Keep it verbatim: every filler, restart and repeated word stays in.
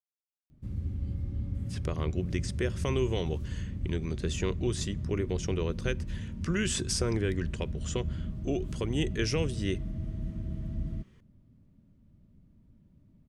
C'est par un groupe d'experts fin novembre. Une augmentation aussi pour les pensions de retraite, plus cinq virgule trois pour cent au premier janvier.